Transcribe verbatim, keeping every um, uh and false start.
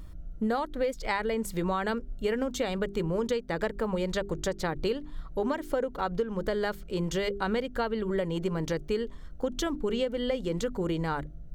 Northwest airlines விமானம் இருநூற்று ஐம்பத்தி மூன்றை தகர்க்க முயன்ற குற்றச்சாட்டில் உமர் ஃபரூக் அப்துல்முதல்லப் இன்று அமெரிக்காவில் உள்ள நீதிமன்றத்தில் குற்றம் புரியவில்லை என்று கூறினார்.